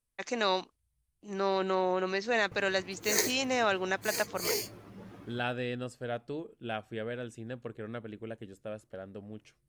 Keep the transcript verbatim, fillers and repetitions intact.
Que no, no, no, no me suena, pero ¿las viste en cine o alguna plataforma? La de Nosferatu la fui a ver al cine porque era una película que yo estaba esperando mucho.